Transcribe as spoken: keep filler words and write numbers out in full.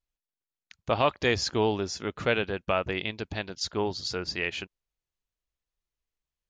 The Hockley School is accredited by the Independent Schools Association.